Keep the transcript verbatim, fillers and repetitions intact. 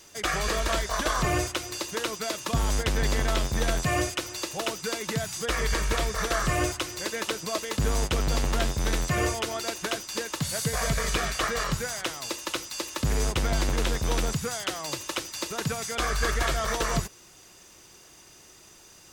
For the light down, feel that vibe and take it up, yes. All day, yes, making it process. And this is what we do with the president. You don't wanna test it, everybody just sit down. Feel that music on the sound. The juggler, they gotta hold up.